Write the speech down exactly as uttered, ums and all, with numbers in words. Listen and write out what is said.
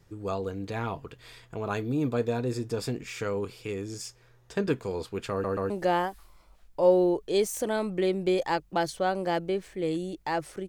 well endowed. And what I mean by that is it doesn't show his tentacles, which are... are o esramblembe akbaswanga beflei Afrika